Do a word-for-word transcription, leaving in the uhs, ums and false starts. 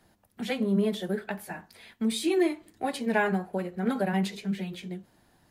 уже не имеет живых отца. Мужчины очень рано уходят, намного раньше, чем женщины.